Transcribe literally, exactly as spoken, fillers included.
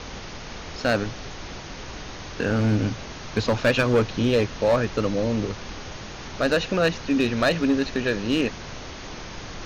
sabe? Então, o pessoal fecha a rua aqui, aí corre todo mundo. Mas acho que uma das trilhas mais bonitas que eu já vi